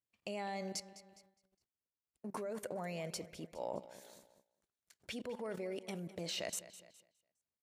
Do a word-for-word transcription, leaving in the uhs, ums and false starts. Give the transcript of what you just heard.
and growth-oriented people, people who are very ambitious.